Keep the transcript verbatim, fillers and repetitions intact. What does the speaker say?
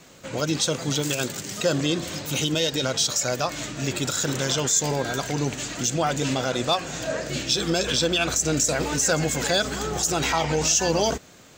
وغادي نشاركوا جميعا كاملين في الحمايه ديال هذا الشخص هذا اللي كيدخل البهجه والسرور على قلوب مجموعه ديال المغاربه. جميعا خصنا نساهموا في الخير وخصنا نحاربوا الشرور.